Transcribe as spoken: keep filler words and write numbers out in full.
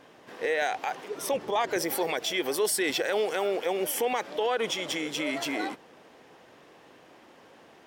É, são placas informativas, ou seja, é um, é um, é um somatório de, de, de, de